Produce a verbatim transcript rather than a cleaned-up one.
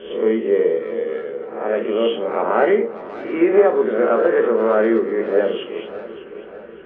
στο είχε ανακοινώσει με χαμάρι ήδη από τις δεκαπέντε Φεβρουαρίου δύο χιλιάδες είκοσι.